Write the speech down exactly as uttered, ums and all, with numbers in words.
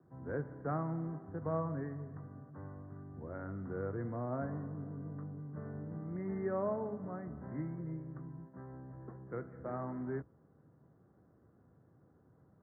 The sounds about me when they remind me of my genie, such found in